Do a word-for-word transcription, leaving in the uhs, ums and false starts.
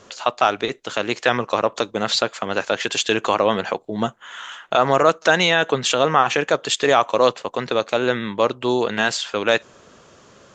بتتحط على البيت تخليك تعمل كهربتك بنفسك، فما تحتاجش تشتري كهرباء من الحكومة. آه، مرات تانية كنت شغال مع شركة بتشتري عقارات، فكنت بكلم برضو الناس في ولاية